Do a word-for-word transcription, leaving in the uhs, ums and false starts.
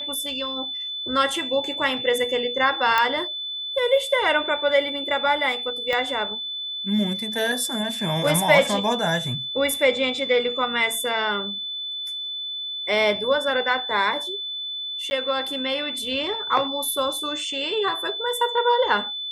conseguir um notebook com a empresa que ele trabalha. E eles deram para poder ele vir trabalhar enquanto viajavam. Muito interessante, é um- O é uma ótima expedi... abordagem. o expediente dele começa é, duas horas da tarde. Chegou aqui meio-dia, almoçou sushi e já foi começar a trabalhar.